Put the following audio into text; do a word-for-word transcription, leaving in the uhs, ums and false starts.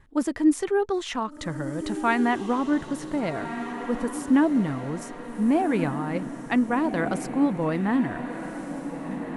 was a considerable shock to her to find that Robert was fair, with a snub nose, merry eye, and rather a schoolboy manner.